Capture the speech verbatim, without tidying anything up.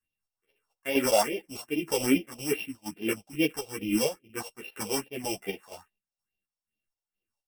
Pere, històricament havia sigut l'emprilla que oferia i dels pescadors de Moquegua.